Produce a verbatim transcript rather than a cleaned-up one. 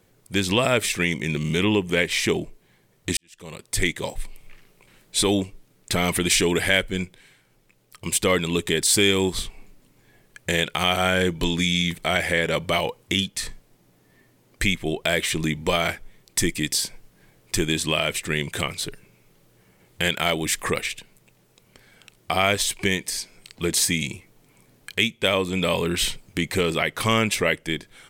this live stream in the middle of that show is just going to take off. So time for the show to happen. I'm starting to look at sales, and I believe I had about eight people actually buy tickets to this live stream concert, and I was crushed. I spent, let's see, eight thousand dollars because I contracted